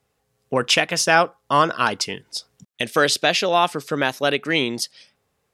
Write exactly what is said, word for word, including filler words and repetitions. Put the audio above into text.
or check us out on iTunes. And for a special offer from Athletic Greens,